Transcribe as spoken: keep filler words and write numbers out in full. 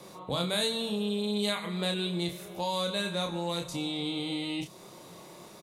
ومن يعمل مثقال ذرة